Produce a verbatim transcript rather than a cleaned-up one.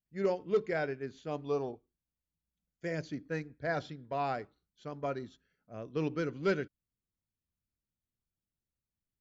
You don't look at it as some little fancy thing passing by somebody's uh, little bit of literature.